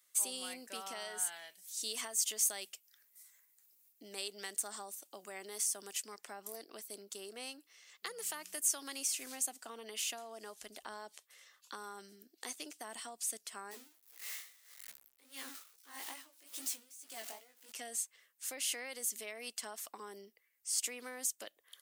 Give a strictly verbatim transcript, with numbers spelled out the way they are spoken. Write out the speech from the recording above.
scene oh because he has just like made mental health awareness so much more prevalent within gaming, and mm. the fact that so many streamers have gone on his show and opened up, um, I think that helps a ton. And yeah, I, I hope it continues to get better because for sure it is very tough on streamers, but